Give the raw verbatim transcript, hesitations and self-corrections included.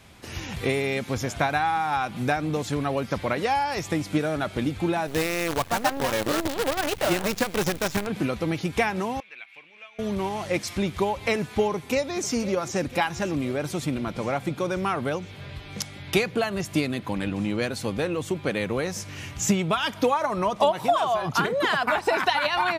Eh, pues estará dándose una vuelta por allá. Está inspirado en la película de Wakanda Forever. Uh-huh, muy bonito. Y en dicha presentación el piloto mexicano de la Fórmula uno explicó el por qué decidió acercarse al universo cinematográfico de Marvel, qué planes tiene con el universo de los superhéroes, si va a actuar o no. ¿Te Ojo, imaginas al chico? Anda, pues estaría muy